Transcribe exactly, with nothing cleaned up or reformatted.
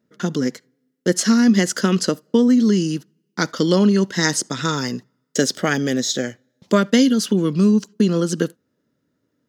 republic, the time has come to fully leave our colonial past behind, says Prime Minister. Barbados will remove Queen Elizabeth